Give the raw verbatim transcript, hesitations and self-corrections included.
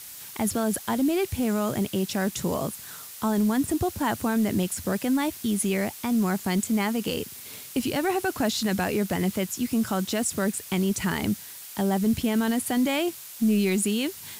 as well as automated payroll and H R tools, all in one simple platform that makes work and life easier and more fun to navigate. If you ever have a question about your benefits, you can call JustWorks anytime. eleven p.m. on a Sunday? New Year's Eve?